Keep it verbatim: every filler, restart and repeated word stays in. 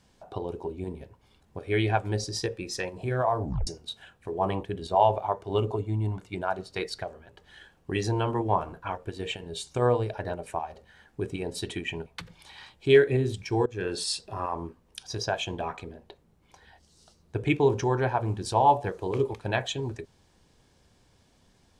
political union. Well, here you have Mississippi saying, here are reasons for wanting to dissolve our political union with the United States government. Reason number one, our position is thoroughly identified with the institution. Here is Georgia's um, secession document. The people of Georgia, having dissolved their political connection with the